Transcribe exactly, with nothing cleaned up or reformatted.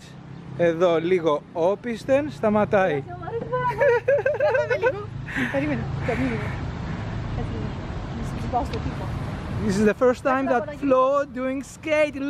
Εδώ λίγο όπισθεν σταματάει. Κάταμε λίγο. Περίμενε, περίμενε. This is the first time that Flo doing skate.